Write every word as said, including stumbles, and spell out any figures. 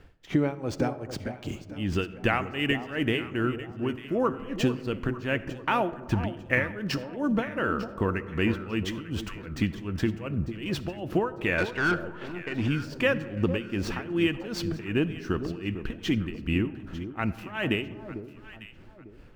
Q analyst Alex Becky. He's a dominating right-hander with four pitches that project out to be average or better, according to Baseball H Q's twenty twenty-one baseball forecaster, and he's scheduled to make his highly anticipated triple A pitching debut on Friday.